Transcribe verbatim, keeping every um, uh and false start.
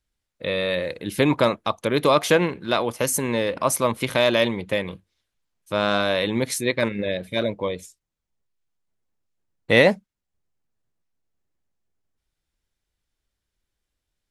آه، الفيلم كان اكتريته اكشن، لا وتحس ان اصلا في خيال علمي تاني. فالميكس ده كان فعلا كويس. ايه.